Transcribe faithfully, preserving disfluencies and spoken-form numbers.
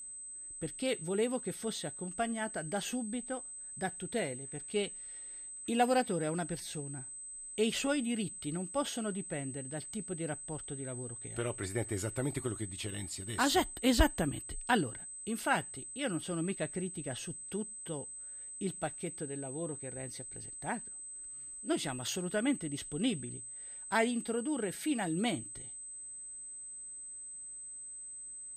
perché volevo che fosse accompagnata da subito da tutele, perché il lavoratore è una persona e i suoi diritti non possono dipendere dal tipo di rapporto di lavoro che ha. Però, Presidente, è esattamente quello che dice Renzi adesso. Esat- esattamente. Allora, infatti, io non sono mica critica su tutto il pacchetto del lavoro che Renzi ha presentato. Noi siamo assolutamente disponibili a introdurre finalmente